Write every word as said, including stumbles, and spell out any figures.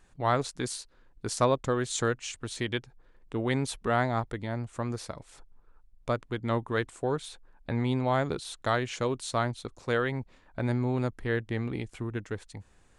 Whilst this desultory search proceeded, the wind sprang up again from the south, but with no great force, and meanwhile the sky showed signs of clearing and the moon appeared dimly through the drifting.